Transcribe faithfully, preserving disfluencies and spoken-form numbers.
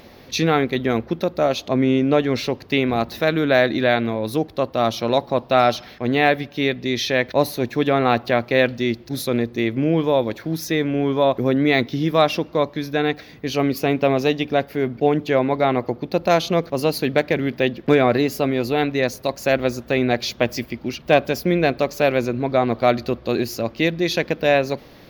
Csináljunk egy olyan kutatást, ami nagyon sok témát felölel, illetve az oktatás, a lakhatás, a nyelvi kérdések, az, hogy hogyan látják Erdélyt huszonöt év múlva, vagy húsz év múlva, hogy milyen kihívásokkal küzdenek, és ami szerintem az egyik legfőbb pontja magának a kutatásnak, az az, hogy bekerült egy olyan rész, ami az o em dé es tagszervezeteinek specifikus. Tehát ezt minden tagszervezet magának állította össze a kérdéseket ehhez a